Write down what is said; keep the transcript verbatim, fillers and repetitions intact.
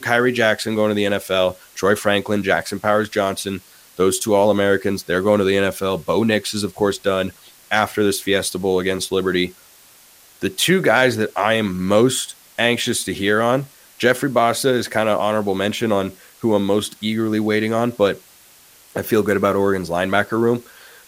Kyrie Jackson going to the N F L, Troy Franklin, Jackson Powers-Johnson, those two All-Americans, they're going to the N F L. Bo Nix is, of course, done after this Fiesta Bowl against Liberty. The two guys that I am most anxious to hear on, Jeffrey Bassa is kind of honorable mention on who I'm most eagerly waiting on, but I feel good about Oregon's linebacker room.